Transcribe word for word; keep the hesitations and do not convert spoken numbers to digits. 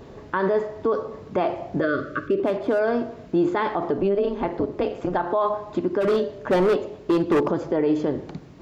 understood that the architectural design of the building had to take Singapore typically climate into consideration.